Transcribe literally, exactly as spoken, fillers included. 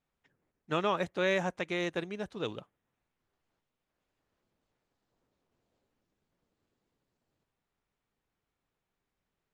No, no, esto es hasta que terminas tu deuda.